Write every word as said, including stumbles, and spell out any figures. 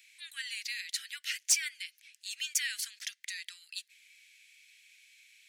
관리를 전혀 받지 않는 이민자 여성 그룹들도 있...